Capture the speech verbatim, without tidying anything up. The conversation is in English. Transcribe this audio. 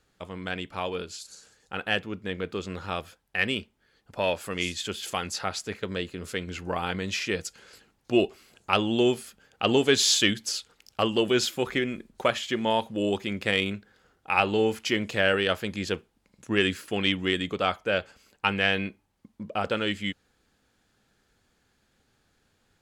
having many powers, and Edward Nygma doesn't have any, apart from he's just fantastic at making things rhyme and shit. But I love, I love his suit. I love his fucking question mark walking cane. I love Jim Carrey. I think he's a really funny, really good actor. And then I don't know if you.